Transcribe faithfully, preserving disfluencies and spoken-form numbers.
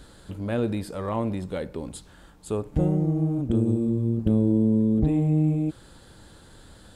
melodies around these guide tones. So